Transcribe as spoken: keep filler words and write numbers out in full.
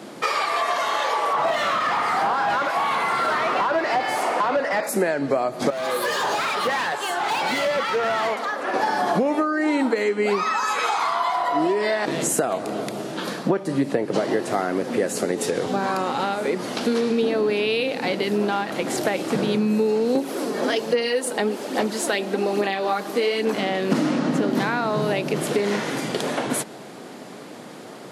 I'm, I'm an X, I'm an X-Men buff, but yes, yeah, girl, Wolverine, baby, yeah. So, what did you think about your time with P S twenty-two? Wow, uh, it blew me away. I did not expect to be moved like this. I'm, I'm just like the moment I walked in, and until now, like it's been.